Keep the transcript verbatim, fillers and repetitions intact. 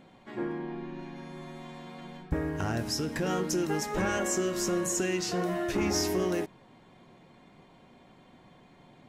I've succumbed to this passive sensation peacefully.